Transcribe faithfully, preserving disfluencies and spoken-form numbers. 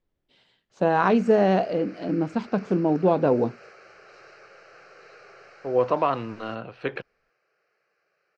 فعايزة آه، نصيحتك في الموضوع دوت. هو طبعا فكرة